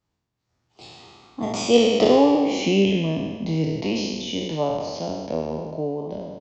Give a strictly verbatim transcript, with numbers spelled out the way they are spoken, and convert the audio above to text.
отфильтруй фильмы две тысячи двадцатого года